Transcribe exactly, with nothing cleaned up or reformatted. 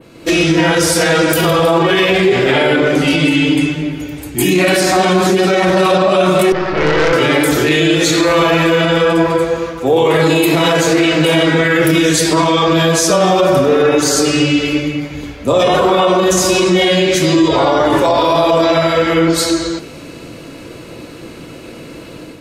He has sent away empty. He has come to the help of his servant Israel, for he has remembered his promise of mercy, the promise he made to our fathers.